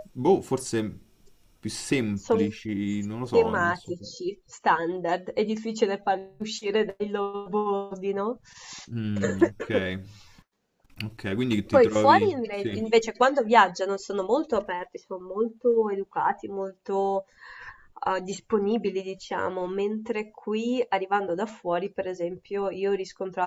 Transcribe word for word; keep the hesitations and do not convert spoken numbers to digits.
boh, forse più Sono semplici, non lo so, non so. schematici, standard, è difficile farli uscire dai loro bordi, no? Mm, ok, ok, quindi ti Poi fuori trovi, inve- sì. invece quando viaggiano sono molto aperti, sono molto educati, molto eh, disponibili, diciamo, mentre qui arrivando da fuori, per esempio, io ho riscontrato